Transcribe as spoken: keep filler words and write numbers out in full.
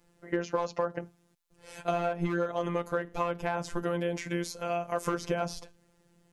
Here's Ross Parkin. Uh, here on the Muckrake Podcast, we're going to introduce uh, our first guest.